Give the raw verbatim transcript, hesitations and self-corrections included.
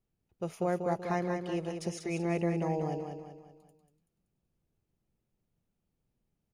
before Bruckheimer gave it to screenwriter Nolan.